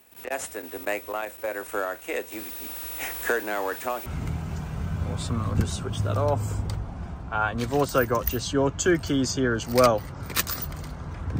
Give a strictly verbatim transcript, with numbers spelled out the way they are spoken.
destined to make life better for our kids. You, Kurt and I were talking. Awesome, I'll just switch that off. Uh, and you've also got just your two keys here as well.